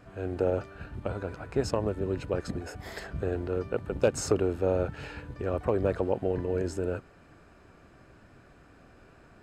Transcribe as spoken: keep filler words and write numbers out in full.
And uh, I guess I'm a village blacksmith, and uh, but that's sort of, uh, you know, I probably make a lot more noise than a